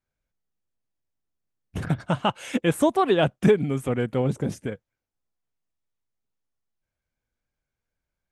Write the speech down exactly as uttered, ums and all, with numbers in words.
え、外でやってんのそれってもしかして。